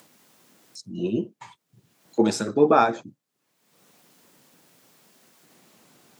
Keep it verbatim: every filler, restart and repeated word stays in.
Sim. Começando por baixo.